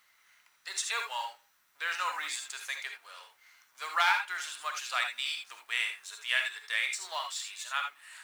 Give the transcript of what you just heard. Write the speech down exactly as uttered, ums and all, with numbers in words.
It's, it won't. There's no reason to think it will. The Raptors, as much as I need the wins, at the end of the day, it's a long season. I'm